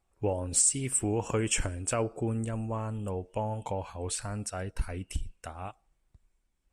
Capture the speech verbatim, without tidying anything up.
黃師傅去長洲觀音灣路幫個後生仔睇跌打